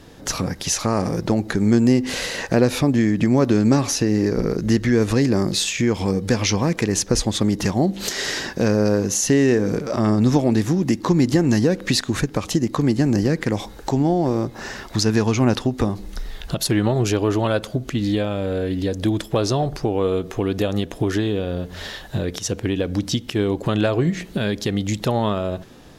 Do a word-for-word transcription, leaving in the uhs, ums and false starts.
qui sera donc menée à la fin du, du mois de mars et euh, début avril hein, sur Bergerac, à l'espace François Mitterrand. Euh, c'est euh, un nouveau rendez-vous des comédiens de Nayac, puisque vous faites partie des comédiens de Nayac. Alors, comment euh, vous avez rejoint la troupe ? Absolument, donc j'ai rejoint la troupe il y a, il y a deux ou trois ans pour, pour le dernier projet euh, euh, qui s'appelait La Boutique au coin de la rue, euh, qui a mis du temps à